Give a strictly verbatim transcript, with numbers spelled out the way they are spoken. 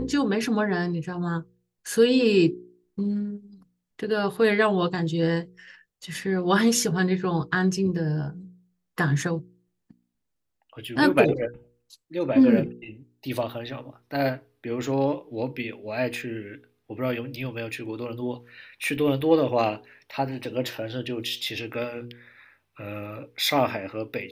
就没什么人，你知道吗？所以，嗯，这个会让我感觉，就是我很喜欢这种安静的感受。我就那果，六百个人，六百个人嗯，比地方很小嘛。但比如说我比我爱去，我不知道有你有没有去过多伦多。去多伦多的话，它的整个城市就其其实跟呃上海和北